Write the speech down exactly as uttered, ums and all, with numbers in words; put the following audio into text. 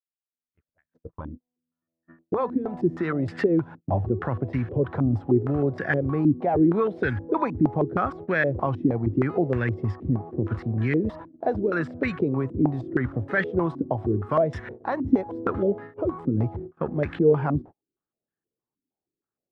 Welcome to Series two of the Property Podcast with Wards and me, Gary Wilson, the weekly podcast where I'll share with you all the latest Kent property news, as well as speaking with industry professionals to offer advice and tips that will hopefully help make your house